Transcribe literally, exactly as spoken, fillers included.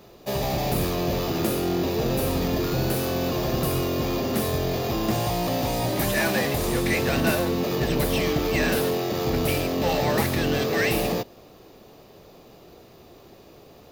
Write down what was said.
To love is what you yearn, but before I can agree,